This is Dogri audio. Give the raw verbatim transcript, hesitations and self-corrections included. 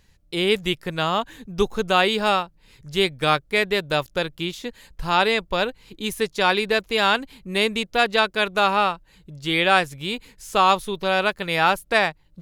एह् दिक्खना दुखदाई हा जे गाह्कै दे दफतर किश थाह्‌रें पर इस चाल्ली दा ध्यान नेईं दित्ता जा करदा हा जेह्ड़ा इसगी साफ-सुथरा रक्खने आस्तै।